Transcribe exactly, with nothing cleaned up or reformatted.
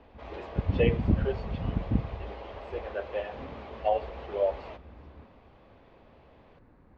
ist mit James Christian, dem Leadsänger der Band, House of Lords.